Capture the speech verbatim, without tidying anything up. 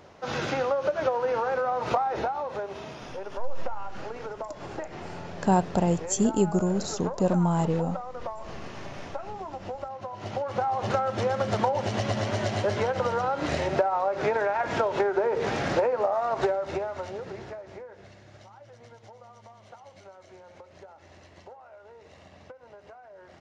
Как пройти игру Супер Марио?